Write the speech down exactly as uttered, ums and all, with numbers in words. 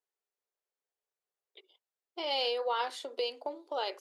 É, eu acho bem complexo.